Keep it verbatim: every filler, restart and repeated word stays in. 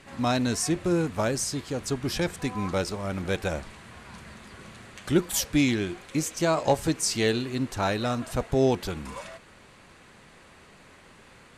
Meine Sippe weiß sich ja zu beschäftigen bei so einem Wetter. Glücksspiel ist ja offiziell in Thailand verboten.